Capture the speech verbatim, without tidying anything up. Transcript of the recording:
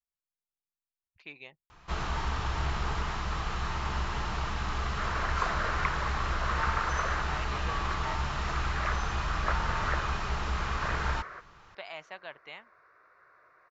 ठीक है। तो ऐसा करते हैं,